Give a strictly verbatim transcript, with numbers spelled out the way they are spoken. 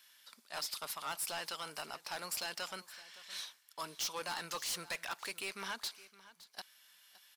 erst Referatsleiterin, dann Abteilungsleiterin und Schröder einem wirklich ein Backup gegeben hat.